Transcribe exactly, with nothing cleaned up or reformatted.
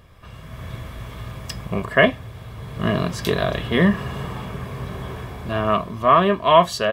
Okay. Alright, let's get out of here. Now, volume offset.